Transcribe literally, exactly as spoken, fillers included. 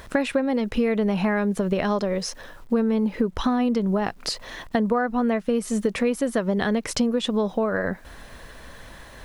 Fresh women appeared in the harems of the elders, women who pined and wept, and bore upon their faces the traces of an unextinguishable horror.